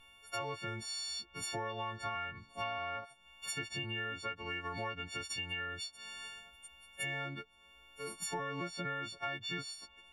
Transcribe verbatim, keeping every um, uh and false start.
I think for a long time, uh, fifteen years, I believe, or more than fifteen years. And for our listeners, I just